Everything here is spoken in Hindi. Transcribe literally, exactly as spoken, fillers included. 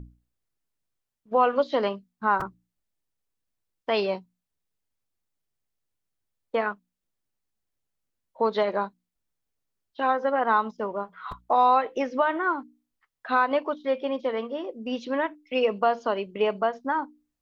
वॉल्वो चलेंगे, हाँ। सही है। क्या? हो जाएगा। चार सब आराम से होगा। और इस बार ना खाने कुछ लेके नहीं चलेंगे, बीच में ना ट्रे बस, सॉरी, बस ना